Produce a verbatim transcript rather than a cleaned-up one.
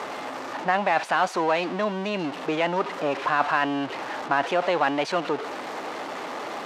นางแบบสาวสวยนุ่มนิ่มปิยนุชเอกพาพันธ์มาเที่ยวไต้หวันในช่วงตรุษ